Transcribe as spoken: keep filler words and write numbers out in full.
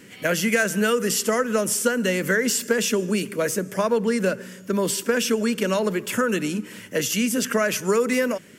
Now, as you guys know, this started on Sunday, a very special week. I said probably the, the most special week in all of eternity, as Jesus Christ rode in